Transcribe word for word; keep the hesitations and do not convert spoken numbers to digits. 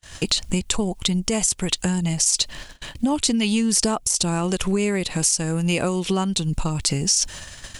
They talked in desperate earnest, not in the used-up style that wearied her so in the old London parties.